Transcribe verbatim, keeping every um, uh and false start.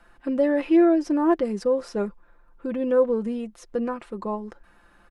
And there are heroes in our days also, who do noble deeds, but not for gold.